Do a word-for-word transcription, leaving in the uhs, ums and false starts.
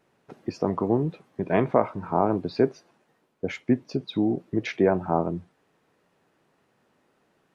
Ist am Grund mit einfachen Haaren besetzt, der Spitze zu mit Sternhaaren.